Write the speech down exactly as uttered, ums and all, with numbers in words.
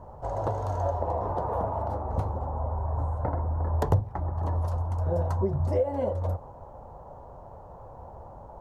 We did it!